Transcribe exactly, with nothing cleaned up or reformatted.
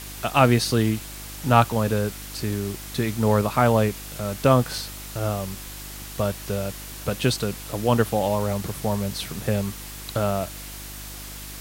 obviously not going to to, to ignore the highlight uh, dunks, um, but uh, but just a, a wonderful all-around performance from him. Uh,